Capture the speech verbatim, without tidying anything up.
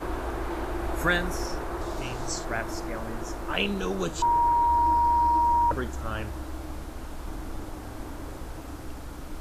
Friends, Deans, rapscallions, I know what every time.